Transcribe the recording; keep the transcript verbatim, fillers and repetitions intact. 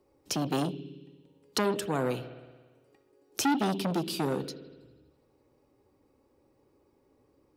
T B, don't worry. T B can be cured.